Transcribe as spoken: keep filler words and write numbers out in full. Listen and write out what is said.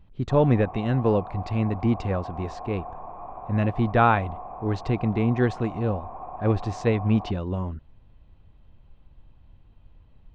He told me that the envelope contained the details of the escape, and that if he died or was taken dangerously ill, I was to save Mitya alone.